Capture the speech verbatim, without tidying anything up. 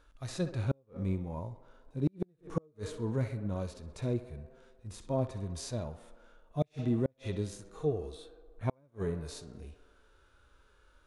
I said to Herbert, meanwhile, that even if Provis were recognised and taken, in spite of himself, I should be wretched as the cause, however innocently.